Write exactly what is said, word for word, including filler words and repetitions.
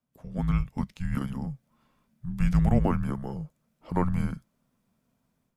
구원을 얻기 위하여 믿음으로 말미암아 하나님의